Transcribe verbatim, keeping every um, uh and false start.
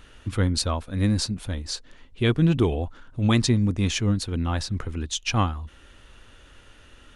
for himself an innocent face, he opened a door and went in with the assurance of a nice and privileged child.